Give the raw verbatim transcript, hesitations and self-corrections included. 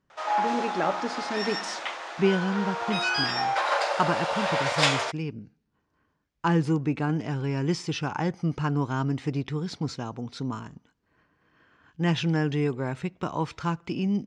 Wir haben geglaubt, das ist ein Witz. Behram war Kunstmaler, aber er konnte davon nicht leben. Also begann er realistische Alpenpanoramen für die Tourismuswerbung zu malen. National Geographic beauftragte ihn,